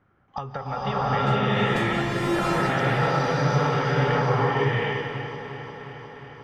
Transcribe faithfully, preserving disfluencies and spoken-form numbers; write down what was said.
Alternativament,